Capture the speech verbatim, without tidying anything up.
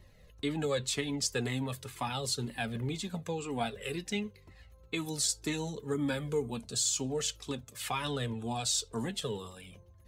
Even though I changed the name of the files in Avid Media Composer while editing, it will still remember what the source clip file name was originally.